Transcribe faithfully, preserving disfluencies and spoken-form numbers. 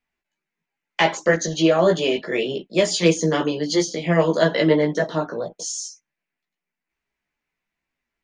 Experts of geology agree. Yesterday's tsunami was just a herald of imminent apocalypse.